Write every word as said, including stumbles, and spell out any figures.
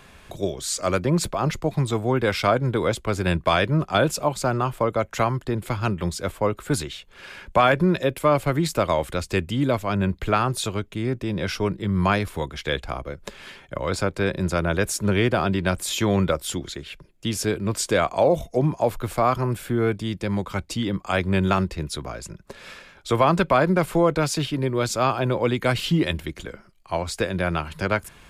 groß. Allerdings beanspruchen sowohl der scheidende U S-Präsident Biden als auch sein Nachfolger Trump den Verhandlungserfolg für sich. Biden etwa verwies darauf, dass der Deal auf einen Plan zurückgehe, den er schon im Mai vorgestellt habe. Er äußerte in seiner letzten Rede an die Nation dazu sich. Diese nutzte er auch, um auf Gefahren für die Demokratie im eigenen Land hinzuweisen. So warnte Biden davor, dass sich in den U S A eine Oligarchie entwickle. Aus der N D R Nachrichtenredaktion